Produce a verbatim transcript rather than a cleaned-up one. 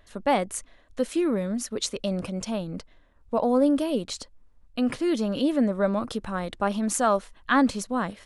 For beds, the few rooms which the inn contained were all engaged, including even the room occupied by himself and his wife.